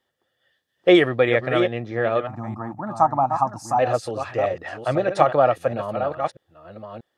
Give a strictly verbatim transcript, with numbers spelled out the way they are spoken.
Hey everybody, Economic Ninja here. I hope you're doing great. We're going to talk about how the side hustle is dead. I'm going to talk about a phenomenon.